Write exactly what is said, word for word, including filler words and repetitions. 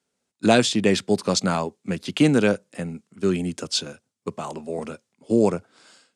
Luister je deze podcast nou met je kinderen en wil je niet dat ze bepaalde woorden horen,